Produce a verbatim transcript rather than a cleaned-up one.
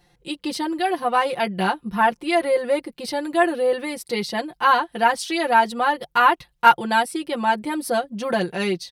ई किशनगढ़ हवाई अड्डा भारतीय रेलवेक किशनगढ़ रेलवे स्टेशन आ राष्ट्रीय राजमार्ग आठ आ उनासी के माध्यमसँ जुड़ल अछि।